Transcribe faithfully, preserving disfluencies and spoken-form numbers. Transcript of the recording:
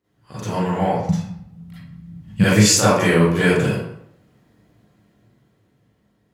Att det var normalt. Jag visste att det jag upplevde